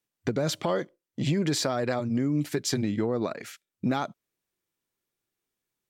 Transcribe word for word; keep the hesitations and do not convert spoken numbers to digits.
The best part? You decide how Noom fits into your life, not